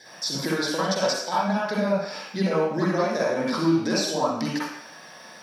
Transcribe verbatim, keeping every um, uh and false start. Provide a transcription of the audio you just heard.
Fast and Furious franchise. I'm not going to, you know, rewrite that and include this one because